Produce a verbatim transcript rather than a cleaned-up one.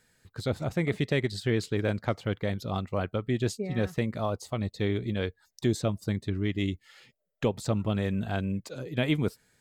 Because I, I think if you take it seriously, then cutthroat games aren't right. But you just, yeah. you know, think, oh, it's funny to, you know, do something to really dob someone in. And, uh, you know, even with